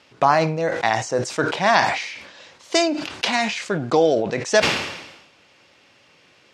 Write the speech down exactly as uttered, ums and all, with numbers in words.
buying their assets for cash. Think cash for gold, except